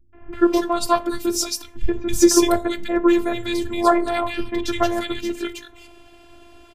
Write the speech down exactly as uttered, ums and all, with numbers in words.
Your must not profit system. It's a secret weapon. Every event investor needs right now to change your financial future.